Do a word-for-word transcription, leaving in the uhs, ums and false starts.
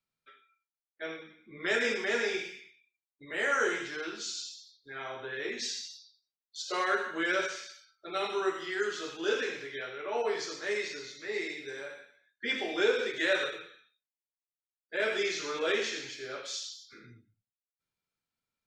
And many, many marriages nowadays start with a number of years of living together. It always amazes me that people live together, have these relationships,